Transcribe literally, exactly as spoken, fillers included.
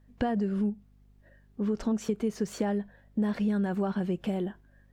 pas de vous. Votre anxiété sociale n'a rien à voir avec elle.